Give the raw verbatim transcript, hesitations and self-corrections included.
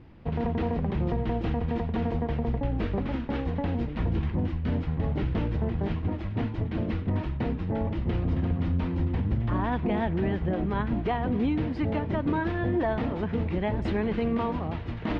I've got rhythm, I've got music, I've got my love. Who could ask for anything more?